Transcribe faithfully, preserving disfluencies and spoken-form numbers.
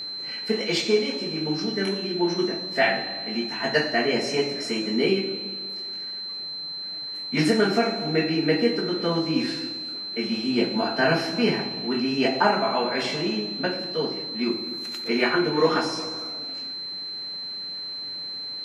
في الاشكالات اللي موجوده واللي موجوده فعلا اللي تحدثت عليها سيادتك سيد النائب، يلزمنا نفرق ما بين مكاتب التوظيف اللي هي معترف بها واللي هي أربعة وعشرين مكتب توظيف اليوم اللي عندهم رخص